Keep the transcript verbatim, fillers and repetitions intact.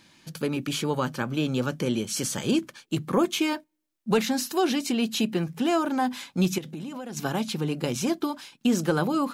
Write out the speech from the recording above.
жертвами пищевого отравления в отеле «Сисаид» и прочее, большинство жителей Чиппинг-Клеорна нетерпеливо разворачивали газету и с головой уходили